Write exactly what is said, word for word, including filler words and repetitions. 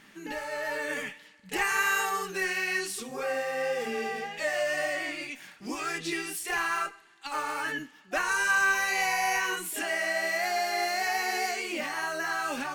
Down this way, would you stop on by?